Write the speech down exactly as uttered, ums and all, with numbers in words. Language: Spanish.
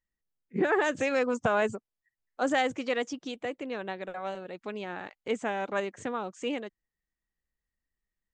Sí, me gustaba eso. O sea, es que yo era chiquita y tenía una grabadora y ponía esa radio que se llamaba Oxígeno.